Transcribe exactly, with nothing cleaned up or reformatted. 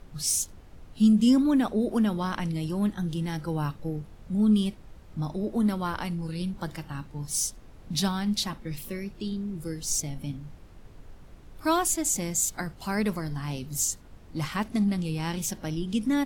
Hindi mo nauunawaan ngayon ang ginagawa ko, ngunit mauunawaan mo rin pagkatapos. John chapter thirteen verse seven. Processes are part of our lives. Lahat ng nangyayari sa paligid natin